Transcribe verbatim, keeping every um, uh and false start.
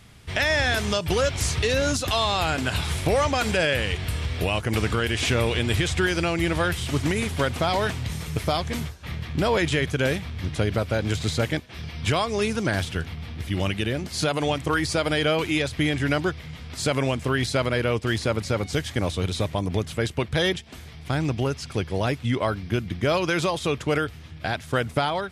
And the Blitz is on for a Monday. Welcome to the greatest show in the history of the known universe with me, Fred Faour, the Falcon. No A J today. I'll tell you about that in just a second. Jong Lee, the Master. If you want to get in, seven one three, seven eight zero, E S P N is your number. seven one three, seven eight zero, three seven seven six. You can also hit us up on the Blitz Facebook page. Find the Blitz, click like. You are good to go. There's also Twitter, at Fred Faour.